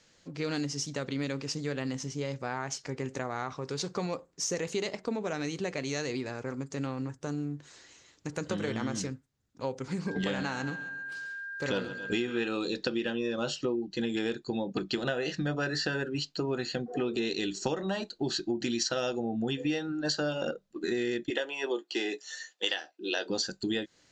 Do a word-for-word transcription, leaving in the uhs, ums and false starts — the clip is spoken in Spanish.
que uno necesita primero, qué sé yo, las necesidades básicas, que el trabajo, todo eso es como, se refiere, es como para medir la calidad de vida, realmente no, no es tan, no es tanto Mm, programación, o, o para nada, ¿no? ya. Pero Claro, bueno, oye, pero esta pirámide de Maslow tiene que ver como, porque una vez me parece haber visto, por ejemplo, que el Fortnite us- utilizaba como muy bien esa eh, pirámide porque, mira, la cosa estúpida.